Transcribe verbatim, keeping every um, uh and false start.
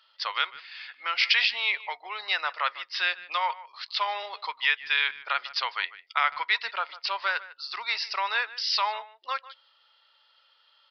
Mężczyźni ogólnie na prawicy, no, chcą kobiety prawicowej, a kobiety prawicowe z drugiej strony są, no,